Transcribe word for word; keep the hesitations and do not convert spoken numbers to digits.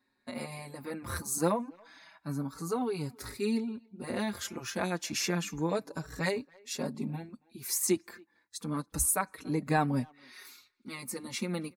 לבין מחזור, אז המחזור יתחיל בערך שלושה עד שישה שבועות אחרי שהדימום יפסיק. זאת אומרת, פסק לגמרי. אצל נשים